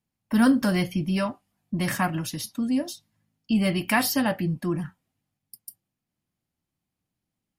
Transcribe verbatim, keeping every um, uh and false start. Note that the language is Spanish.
Pronto decidió dejar los estudios y dedicarse a la pintura.